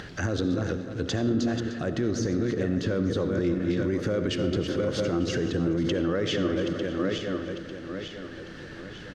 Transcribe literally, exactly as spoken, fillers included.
has a, a tenant. I do think in terms of the, the refurbishment of, of Strand Street and the regeneration, regeneration